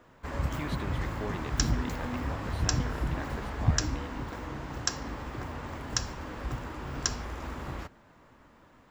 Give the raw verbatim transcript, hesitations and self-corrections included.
Houston's recording industry had become the center of Texas R and B music.